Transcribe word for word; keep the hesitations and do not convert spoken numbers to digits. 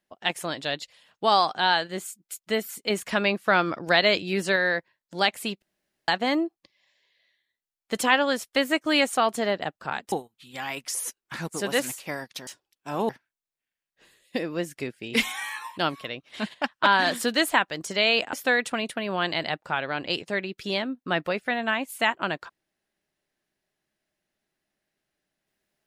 Excellent, Judge. Well, uh, this this is coming from Reddit user Lexi seven. The title is Physically Assaulted at Epcot. Oh, yikes. I hope it so wasn't this... a character. Oh. It was Goofy. No, I'm kidding. Uh, so this happened today, August third, twenty twenty-one at Epcot around eight thirty p.m. My boyfriend and I sat on a